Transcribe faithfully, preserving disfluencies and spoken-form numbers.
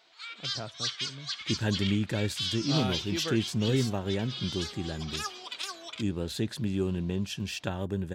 Die Pandemie geisterte immer noch in stets neuen Varianten durch die Lande. Über sechs Millionen Menschen starben